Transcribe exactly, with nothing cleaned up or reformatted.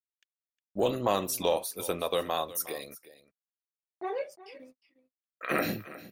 One man's loss is another man's gain.